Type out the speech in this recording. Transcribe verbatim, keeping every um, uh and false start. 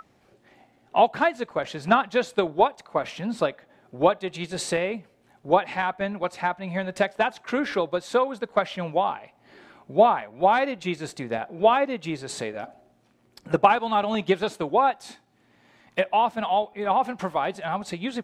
All kinds of questions, not just the what questions, like what did Jesus say? What happened? What's happening here in the text? That's crucial, but so is the question why. Why? Why did Jesus do that? Why did Jesus say that? The Bible not only gives us the what, it often, all, it often provides, and I would say usually